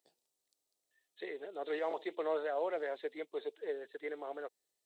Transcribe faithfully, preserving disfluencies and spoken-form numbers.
Sí, nosotros llevamos tiempo, no desde ahora, desde hace tiempo se, eh, se tiene más o menos